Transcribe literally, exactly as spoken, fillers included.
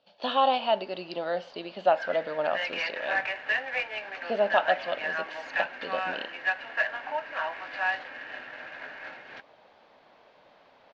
thought I had to go to university because that's what everyone else was doing. Because I thought that's what was expected of me.